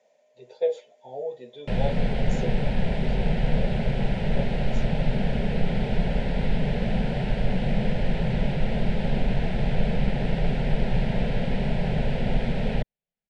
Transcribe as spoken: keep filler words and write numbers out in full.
des trèfles en haut des deux grandes scènes.